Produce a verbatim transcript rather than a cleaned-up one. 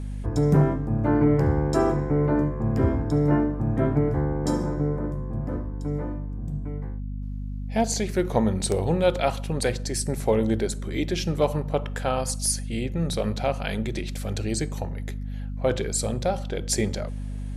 Herzlich willkommen zur hundertachtundsechzigsten Folge des Poetischen Wochenpodcasts Jeden Sonntag ein Gedicht von Therese Krommig. Heute ist Sonntag, der zehnte